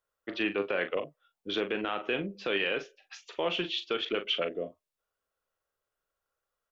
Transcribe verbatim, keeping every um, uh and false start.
bardziej do tego, żeby na tym, co jest, stworzyć coś lepszego.